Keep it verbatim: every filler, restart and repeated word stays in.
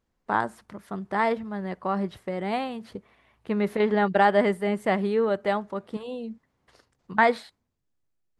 passo pro fantasma, né? Corre diferente, que me fez lembrar da Residência Rio até um pouquinho. Mas